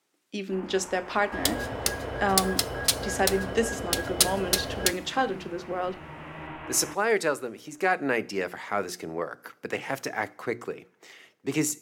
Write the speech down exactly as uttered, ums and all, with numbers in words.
even just their partner, um, deciding this is not a good moment to bring a child into this world. The supplier tells them he's got an idea for how this can work, but they have to act quickly. Because